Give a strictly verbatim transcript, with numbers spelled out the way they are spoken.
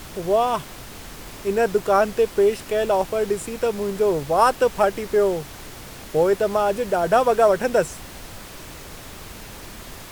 वाह, इन दुकान ते पेश कयल ऑफर ॾिसी त मुंहिंजो वात फाटी पियो। पोइ त मां अॼु ॾाढा वॻा वठंदसि।